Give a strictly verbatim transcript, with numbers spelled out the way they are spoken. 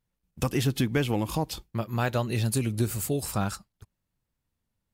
Dat is natuurlijk best wel een gat. Maar, maar dan is natuurlijk de vervolgvraag...